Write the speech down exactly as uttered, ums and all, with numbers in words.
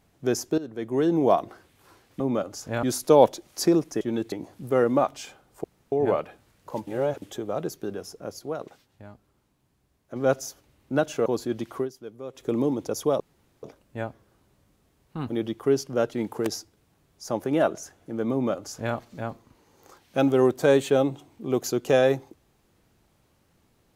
the speed, the green one, movements, yeah. you start tilting, you need very much forward, yeah. compared to the other speeds as well. Yeah. And that's natural, because you decrease the vertical movement as well. Yeah. Hmm. When you decrease that, you increase something else in the movements. Yeah, yeah. And the rotation looks okay.